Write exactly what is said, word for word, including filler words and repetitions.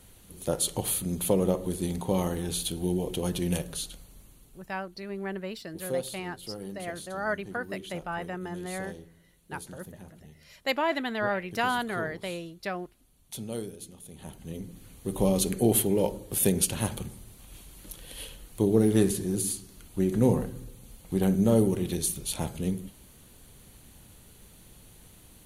that's often followed up with the inquiry as to, well, what do I do next? Without doing renovations, well, or they can't. They're they're already perfect. They buy them and, and they're not perfect. But they, they buy them and they're right, already done, or they don't. To know there's nothing happening requires an awful lot of things to happen. But what it is is we ignore it. We don't know what it is that's happening.